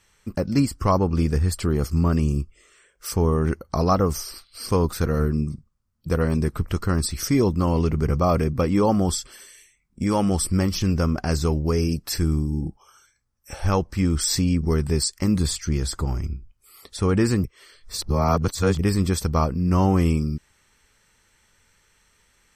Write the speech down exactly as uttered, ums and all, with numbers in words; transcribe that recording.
at least probably the history of money for a lot of folks that are in, that are in the cryptocurrency field know a little bit about it, but you almost, you almost mention them as a way to help you see where this industry is going. So it isn't, it isn't just about knowing